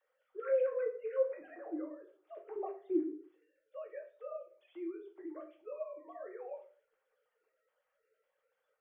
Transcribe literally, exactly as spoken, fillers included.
So I guess uh, she was pretty much the Mario